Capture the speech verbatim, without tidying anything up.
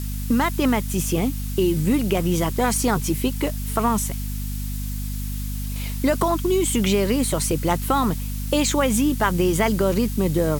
mathématicien et vulgarisateur scientifique français. Le contenu suggéré sur ces plateformes est choisi par des algorithmes de